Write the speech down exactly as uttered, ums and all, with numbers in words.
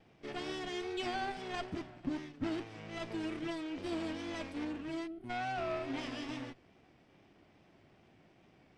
Caragnola put put put la turrundun la turrundona.